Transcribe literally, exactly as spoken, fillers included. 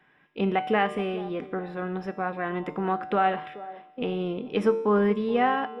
en la clase y el profesor no sepa realmente cómo actuar. Eh, eso podría